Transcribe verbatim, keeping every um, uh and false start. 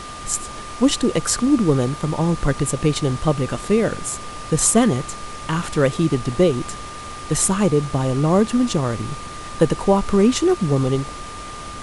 wish to exclude women from all participation in public affairs. The Senate, after a heated debate, decided by a large majority that the cooperation of women in